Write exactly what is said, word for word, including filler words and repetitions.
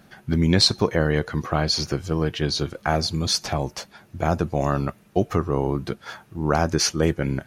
The municipal area comprises the villages of Asmusstelt, Badeborn, Opperode, Radisleben